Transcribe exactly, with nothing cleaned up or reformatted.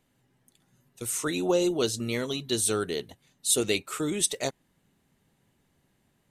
The freeway was nearly deserted, so they cruised everywhere.